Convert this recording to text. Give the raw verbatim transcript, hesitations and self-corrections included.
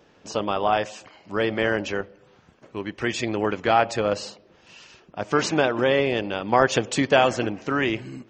On my life, Ray Maringer, who will be preaching the Word of God to us. I first met Ray in uh, March of two thousand three.